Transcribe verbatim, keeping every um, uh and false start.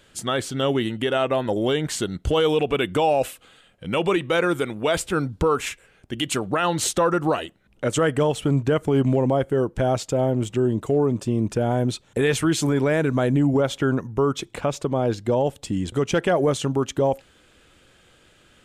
It's nice to know we can get out on the links and play a little bit of golf, and nobody better than Western Birch to get your round started right. That's right. Golf's been definitely one of my favorite pastimes during quarantine times. I just recently landed my new Western Birch customized golf tees. Go check out Western Birch Golf.